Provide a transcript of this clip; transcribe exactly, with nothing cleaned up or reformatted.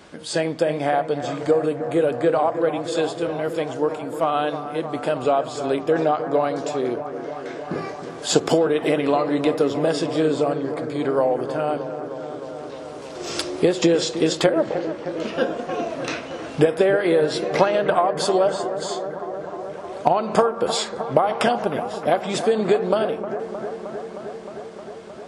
Same thing happens. You go to get a good operating system and everything's working fine. It becomes obsolete. They're not going to support it any longer. You get those messages on your computer all the time. It's just, it's terrible that there is planned obsolescence on purpose by companies after you spend good money.